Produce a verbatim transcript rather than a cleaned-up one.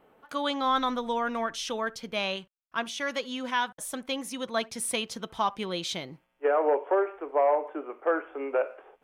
going on on the Lower North Shore today. I'm sure that you have some things you would like to say to the population. Yeah, well, first of all, to the person that